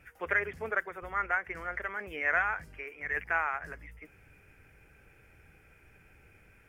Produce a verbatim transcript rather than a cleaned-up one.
Potrei rispondere a questa domanda anche in un'altra maniera, che in realtà la distinzione